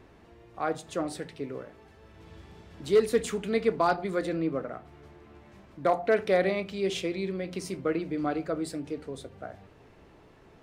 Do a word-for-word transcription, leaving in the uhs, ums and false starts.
आज चौंसठ किलो है। जेल से छूटने के बाद भी वजन नहीं बढ़ रहा। डॉक्टर कह रहे हैं कि ये शरीर में किसी बड़ी बीमारी का भी संकेत हो सकता है।